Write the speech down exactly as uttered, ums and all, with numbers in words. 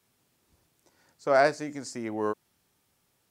So as you can see, we're